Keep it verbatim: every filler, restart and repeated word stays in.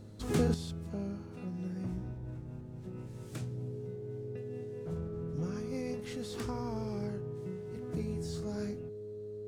Whisper her name. My anxious heart, it beats like